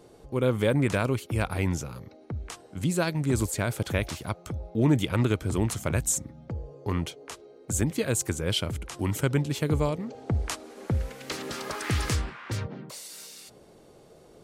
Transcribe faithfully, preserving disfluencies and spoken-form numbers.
Oder werden wir dadurch eher einsam? Wie sagen wir sozial verträglich ab, ohne die andere Person zu verletzen? Und sind wir als Gesellschaft unverbindlicher geworden?